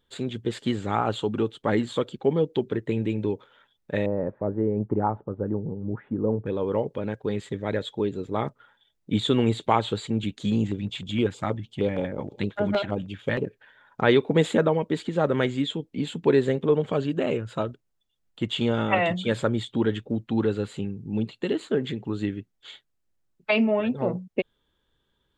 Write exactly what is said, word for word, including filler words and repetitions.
assim, de pesquisar sobre outros países, só que como eu tô pretendendo é, fazer, entre aspas, ali um mochilão pela Europa, né? Conhecer várias coisas lá. Isso num espaço assim de quinze, vinte dias, sabe? Que é o tempo que eu vou tirar Aham. de férias. Aí eu comecei a dar uma pesquisada, mas isso, isso, por exemplo, eu não fazia ideia, sabe? Que tinha, que É, tinha essa mistura de culturas assim, muito interessante, inclusive. tem Legal. muito.